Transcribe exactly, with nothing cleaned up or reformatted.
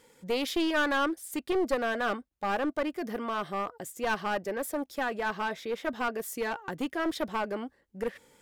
देशीयानां सिक्किम् जनानां पारम्परिकधर्माः अस्याः जनसङ्ख्यायाः शेषभागस्य अधिकांशभागं गृह्णन्ति।